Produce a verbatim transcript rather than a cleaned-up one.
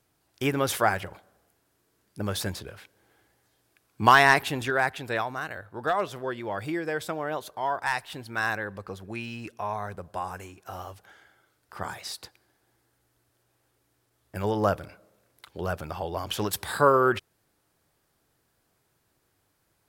Even the most fragile, the most sensitive. My actions, your actions, they all matter. Regardless of where you are, here, there, somewhere else, our actions matter because we are the body of Christ. And a little leaven, leaven the whole lump. So let's purge